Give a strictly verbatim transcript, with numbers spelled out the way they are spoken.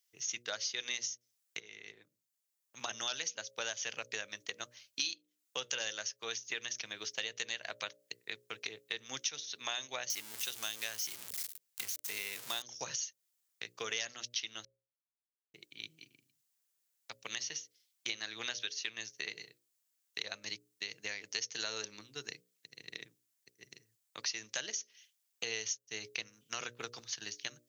situaciones eh, manuales las pueda hacer rápidamente, ¿no? Y otra de las cuestiones que me gustaría tener, aparte, eh, porque en muchos manguas y en muchos mangas y este manhwas eh, coreanos, chinos eh, y japoneses, y en algunas versiones de de, Ameri- de, de, de este lado del mundo, de, de, de occidentales, este que no recuerdo cómo se les llama,